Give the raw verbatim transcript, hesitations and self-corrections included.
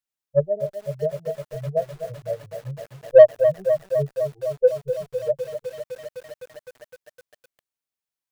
अगर